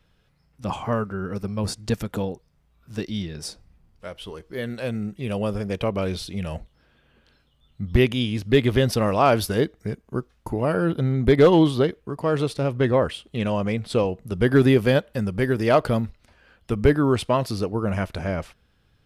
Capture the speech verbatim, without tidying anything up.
the harder or the most difficult the E is. Absolutely. And, and you know, one of the things they talk about is, you know, big E's, big events in our lives, they, it requires, and big O's, they requires us to have big R's. You know what I mean? So the bigger the event and the bigger the outcome, the bigger responses that we're going to have to have.